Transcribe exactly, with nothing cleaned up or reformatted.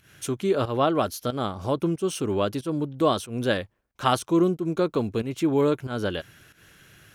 चुकी अहवाल वाचतना हो तुमचो सुरवातीचो मुद्दो आसूंक जाय, खास करून तुमकां कंपनीची वळख ना जाल्यार.